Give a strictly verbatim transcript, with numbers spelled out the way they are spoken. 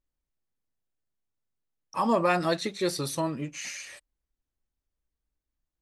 Ama ben açıkçası son üç